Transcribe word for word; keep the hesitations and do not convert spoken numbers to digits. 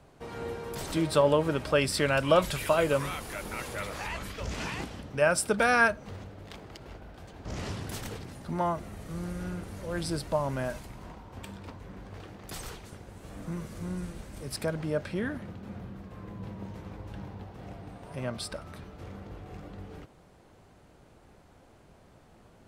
Dude's all over the place here, and I'd love to fight him. That's the bat. Come on. Mm, where's this bomb at? Mm-mm. It's got to be up here. Hey, I'm stuck.